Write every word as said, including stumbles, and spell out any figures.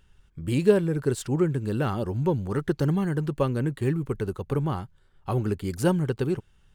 பீகார்ல இருக்கற ஸ்டூடண்ட்டுங்க எல்லாம் ரொம்ப முரட்டுத்தனமா நடந்துப்பாங்கன்னு கேள்விப்பட்டதுக்கு அப்பறமா அவங்களுக்கு எக்ஸாம் நடத்தவே